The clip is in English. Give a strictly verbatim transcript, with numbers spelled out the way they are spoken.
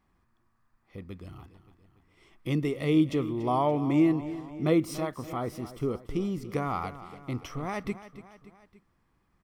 had begun. In the age of law, men made sacrifices to appease God and tried to